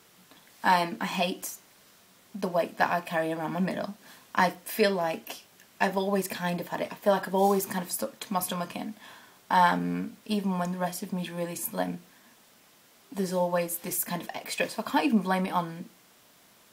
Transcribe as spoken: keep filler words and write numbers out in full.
Um, I hate the weight that I carry around my middle. I feel like I've always kind of had it. I feel like I've always kind of stuck my stomach in. Um, even when the rest of me is really slim, there's always this kind of extra. So I can't even blame it on